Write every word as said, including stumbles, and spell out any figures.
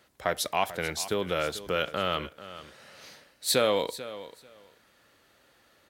pipes often and still does. But um, so